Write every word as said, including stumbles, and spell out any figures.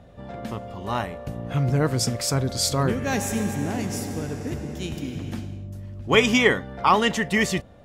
but polite. I'm nervous and excited to start. The new guy seems nice, but a bit geeky. Wait here! I'll introduce you